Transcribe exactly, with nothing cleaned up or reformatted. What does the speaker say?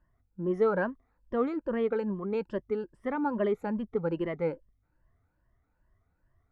மிசோரம் தொழில்துறைகளின் முன்னேற்றத்தில் சிரமங்களை சந்தித்து வருகிறது.